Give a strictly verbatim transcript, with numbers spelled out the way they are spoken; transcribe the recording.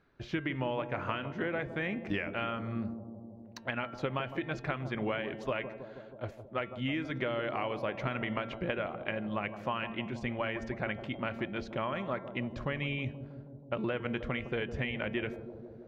It should be more like a hundred, I think. Yeah. Um, and I, so my fitness comes in waves. Like, a, like years ago, I was like trying to be much better and like find interesting ways to kind of keep my fitness going. Like in twenty eleven to twenty thirteen, I did a